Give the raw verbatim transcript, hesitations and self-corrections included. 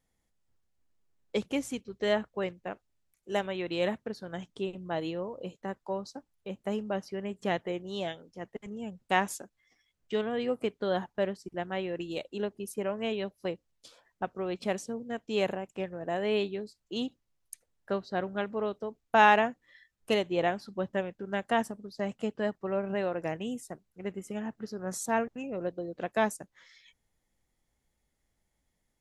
Es que si tú te das cuenta, la mayoría de las personas que invadió esta cosa, estas invasiones ya tenían, ya tenían casa. Yo no digo que todas, pero sí la mayoría. Y lo que hicieron ellos fue aprovecharse de una tierra que no era de ellos y causar un alboroto para que les dieran supuestamente una casa, pero sabes que esto después lo reorganizan. Y les dicen a las personas salgan y yo les doy otra casa.